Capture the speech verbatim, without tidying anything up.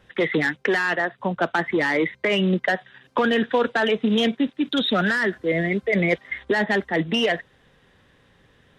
que sean claras, con capacidades técnicas, con el fortalecimiento institucional que deben tener las alcaldías.